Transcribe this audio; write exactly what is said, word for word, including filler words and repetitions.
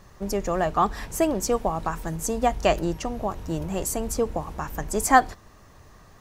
今朝早嚟講，升唔超過百分之一嘅，而中國燃氣升超過百分之七。